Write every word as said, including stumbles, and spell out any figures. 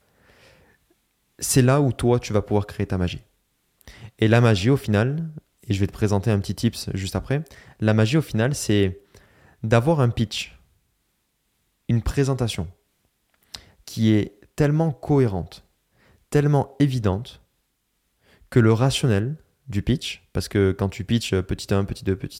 c'est là où toi, tu vas pouvoir créer ta magie. Et la magie, au final, et je vais te présenter un petit tips juste après, la magie, au final, c'est d'avoir un pitch, une présentation qui est tellement cohérente, tellement évidente que le rationnel du pitch, parce que quand tu pitches petit un, petit deux, petit